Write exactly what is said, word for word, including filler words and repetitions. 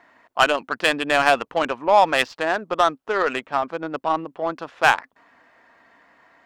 I don't pretend to know how the point of law may stand, but I'm thoroughly confident upon the point of fact.